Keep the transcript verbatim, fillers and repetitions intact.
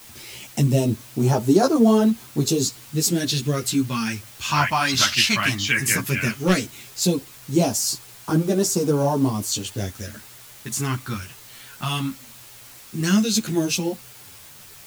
And then we have the other one, which is, this match is brought to you by Popeye's Chicken, chicken and stuff like yeah. that. Right. So, yes, I'm going to say there are monsters back there. It's not good. Um, now there's a commercial.